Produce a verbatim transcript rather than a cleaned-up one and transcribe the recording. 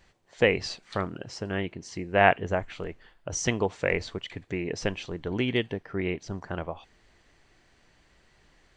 face from this. So now you can see that is actually a single face, which could be essentially deleted to create some kind of a